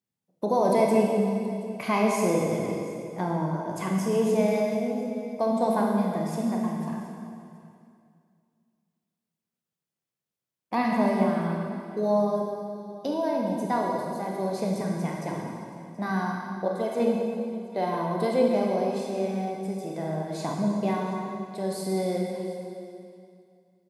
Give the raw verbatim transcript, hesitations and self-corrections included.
不过我最近开始呃尝试一些工作方面的新的办法。当然可以啊，我因为你知道我是在做线上家教，那我最近对啊，我最近给我一些自己的小目标，就是